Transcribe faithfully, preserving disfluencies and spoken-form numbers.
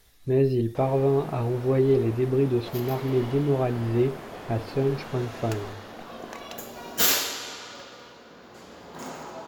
Mais il parvint à envoyer les débris de son armée démoralisée à Sun Quanfang.